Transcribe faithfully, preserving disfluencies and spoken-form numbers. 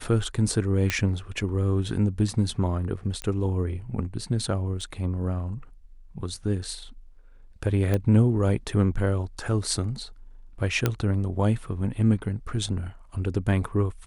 first considerations which arose in the business mind of Mister Lorry when business hours came around was this, that he had no right to imperil Tellson's by sheltering the wife of an immigrant prisoner under the bank roof.